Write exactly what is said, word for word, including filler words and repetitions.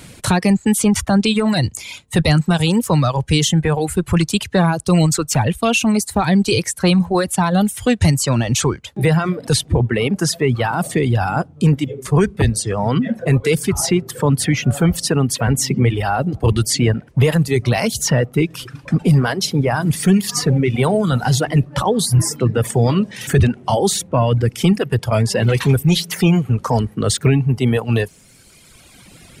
Tragenden sind dann die Jungen. Für Bernd Marin vom Europäischen Büro für Politikberatung und Sozialforschung ist vor allem die extrem hohe Zahl an Frühpensionen schuld. Wir haben das Problem, dass wir Jahr für Jahr in die Frühpension ein Defizit von zwischen fünfzehn und zwanzig Milliarden produzieren, während wir gleichzeitig in manchen Jahren fünfzehn Millionen, also ein Tausendstel davon, für den Ausbau der Kinderbetreuungseinrichtungen nicht finden konnten, aus Gründen, die mir ohne